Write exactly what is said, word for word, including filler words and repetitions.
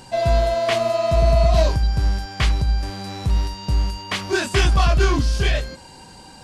This is my new shit.